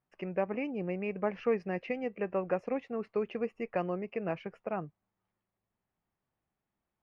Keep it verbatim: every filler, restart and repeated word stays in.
Низким давлением имеет большое значение для долгосрочной устойчивости экономики наших стран.